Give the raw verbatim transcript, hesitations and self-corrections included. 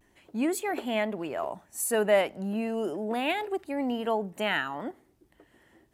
Use your hand wheel so that you land with your needle down